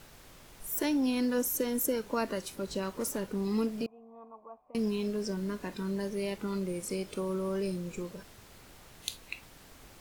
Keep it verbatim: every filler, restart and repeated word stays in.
Sseŋŋendo Ssensi ekwata kifo kya kusatu mu muddiriŋŋono gwa sseŋŋendo zonna Katonda ze yatonda ezeetooloola enjuba.